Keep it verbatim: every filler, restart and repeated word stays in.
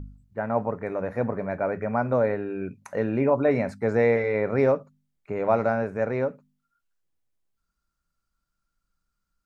Ya no, porque lo dejé, porque me acabé quemando el, el League of Legends, que es de Riot, que Valorant es de Riot.